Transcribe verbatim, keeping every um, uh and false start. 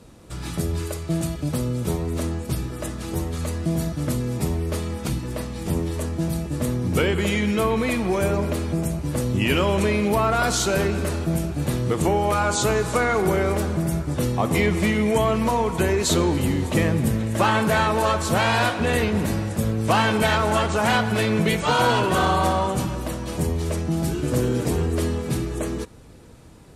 Baby, you know me well, you don't mean what I say. Before I say farewell, I'll give you one more day so you can find out what's happening, find out what's happening before long.